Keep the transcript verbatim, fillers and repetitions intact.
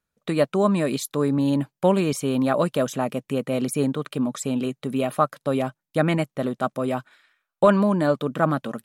tiettyjä tuomioistuimiin, poliisiin ja oikeuslääketieteellisiin tutkimuksiin liittyviä faktoja ja menettelytapoja on muunneltu dramaturgiaan.